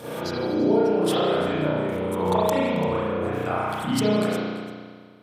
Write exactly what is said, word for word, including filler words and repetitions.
우월적으로 살아야 된다고 해요. 껍데기 먹어야 된다. 이 점을